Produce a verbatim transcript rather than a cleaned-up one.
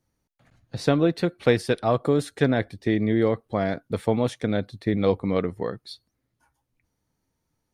Assembly took place at Alco's Schenectady, New York plant, the former Schenectady Locomotive Works.